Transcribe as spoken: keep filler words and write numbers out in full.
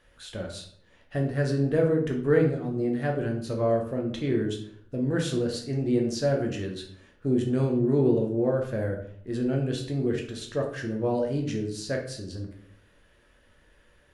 us, and has endeavored to bring on the inhabitants of our frontiers the merciless Indian savages, whose known rule of warfare is an undistinguished destruction of all ages, sexes, and